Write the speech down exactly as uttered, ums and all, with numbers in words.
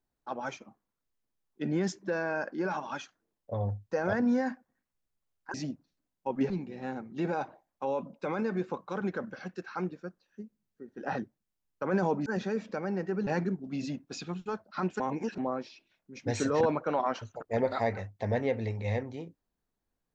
يلعب عشرة، انيستا يلعب عشرة، اه صح. تمانية يزيد. هو بيلينجهام ليه بقى؟ هو تمانية بيفكرني كان بحته حمدي فتحي في, في الاهلي. تمانية هو بيزيد، انا شايف تمانية ده بيهاجم وبيزيد، بس في نفس الوقت حمدي فتحي مش مش مش, مش بس اللي هو تم- مكانه بس عشرة. هفهمك حاجة، تمانية بلينجهام دي